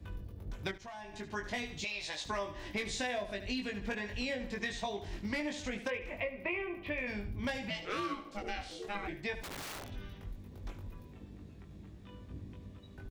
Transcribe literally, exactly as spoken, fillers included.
They're trying to protect Jesus from himself and even put an end to this whole ministry thing. And then to maybe end to this very difficult